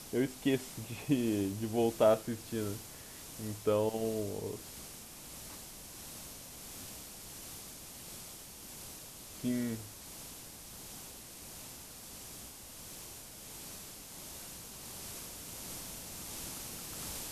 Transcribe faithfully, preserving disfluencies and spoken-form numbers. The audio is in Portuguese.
eu esqueço de, de voltar a assistir, né? Então, sim,